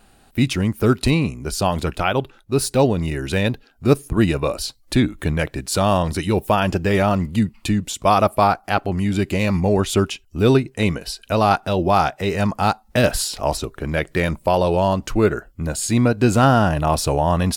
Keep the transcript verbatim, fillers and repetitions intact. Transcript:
featuring thirteen. The songs are titled The Stolen Years and The Three of Us, two connected songs that you'll find today on YouTube, Spotify, Apple Music, and more. Search Lily Amos, L I L Y A M I S. Also connect and follow on Twitter, Nasima Design, also on Instagram.